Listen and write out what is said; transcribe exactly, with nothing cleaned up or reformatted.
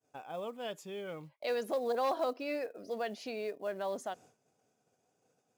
I love that too. It was a little hokey when she when Melisandre